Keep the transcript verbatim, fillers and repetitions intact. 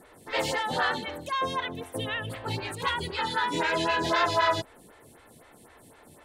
It's gotta be soon when you're counting your money.